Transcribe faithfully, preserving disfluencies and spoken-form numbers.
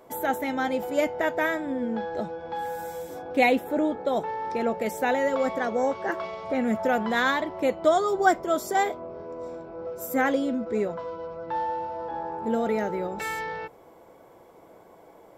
Se manifiesta tanto que hay fruto, que lo que sale de vuestra boca, que nuestro andar, que todo vuestro ser sea limpio. Gloria a Dios.